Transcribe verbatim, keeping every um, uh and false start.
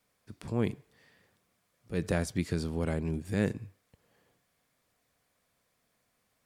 the point. But that's because of what I knew then.